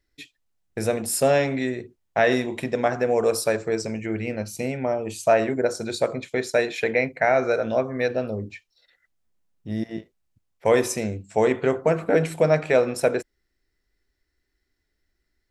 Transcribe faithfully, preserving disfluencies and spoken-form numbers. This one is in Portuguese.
exame de sangue. Aí o que mais demorou a sair foi o exame de urina, assim, mas saiu, graças a Deus, só que a gente foi sair, chegar em casa, era nove e meia da noite. E foi assim, foi preocupante porque a gente ficou naquela, não sabia